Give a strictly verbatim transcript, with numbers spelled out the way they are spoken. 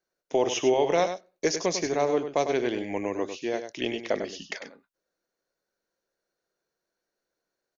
Por su obra es considerado el padre de la inmunología clínica mexicana.